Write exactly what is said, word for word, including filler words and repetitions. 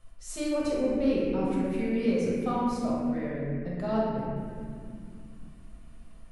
See what it will be after a few years of farm stock rearing and gardening.